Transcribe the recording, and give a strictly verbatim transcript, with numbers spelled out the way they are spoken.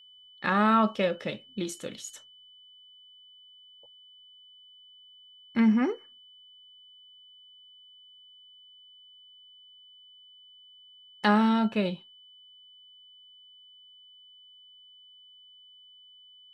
Ah, ok, ok. Listo, listo. Ujú. Ah, ok.